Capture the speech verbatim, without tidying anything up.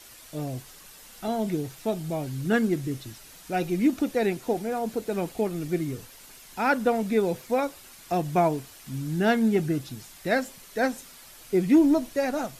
Uh, I don't give a fuck about none of your bitches. Like, if you put that in court, man, I don't put that on court in the video. I don't give a fuck about none of your bitches. That's, that's, if you look that up,